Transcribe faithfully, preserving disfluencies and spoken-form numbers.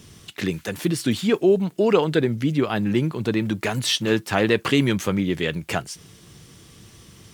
klingt, dann findest du hier oben oder unter dem Video einen Link, unter dem du ganz schnell Teil der Premium-Familie werden kannst.